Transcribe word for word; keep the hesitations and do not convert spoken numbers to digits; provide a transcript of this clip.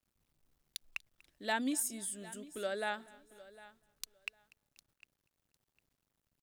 Le ami si zu dukplɔla.